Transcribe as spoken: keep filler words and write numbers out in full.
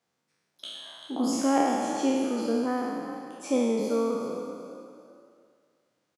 gusa iki cyifuzo nta cyemezo